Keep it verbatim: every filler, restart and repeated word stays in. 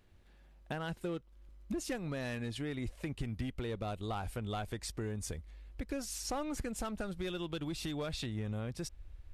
And I thought, this young man is really thinking deeply about life and life experiencing, because songs can sometimes be a little bit wishy-washy, you know, just